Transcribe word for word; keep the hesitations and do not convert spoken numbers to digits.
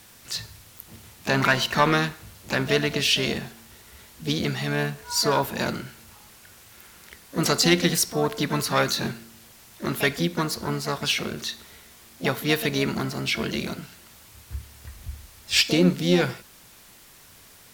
Dein Reich komme, dein Wille geschehe, wie im Himmel, so auf Erden. Unser tägliches Brot gib uns heute und vergib uns unsere Schuld, wie auch wir vergeben unseren Schuldigern. Stehen wir